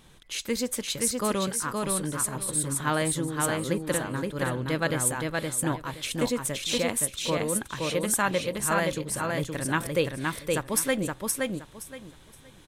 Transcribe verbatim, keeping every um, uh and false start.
čtyřicet šest korun a osmdesát osm haléřů za litr naturálu devadesát, no a čtyřicet šest korun a šedesát devět haléřů za litr nafty. Za poslední, za poslední,